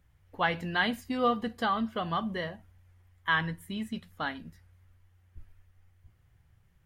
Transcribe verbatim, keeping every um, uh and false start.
Quite a nice view of the town from up there, and it's easy to find.